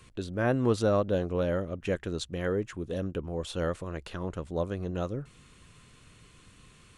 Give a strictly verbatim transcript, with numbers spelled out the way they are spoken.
Does Mademoiselle Danglars object to this marriage with M. de Morcerf on account of loving another?